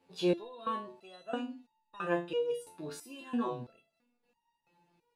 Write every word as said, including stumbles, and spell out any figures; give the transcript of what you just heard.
llevó ante Adán para que les pusiera nombre.